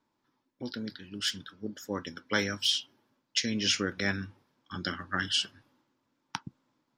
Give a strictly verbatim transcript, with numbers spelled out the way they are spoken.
Ultimately losing to Woodford in the playoffs, changes were again on the horizon.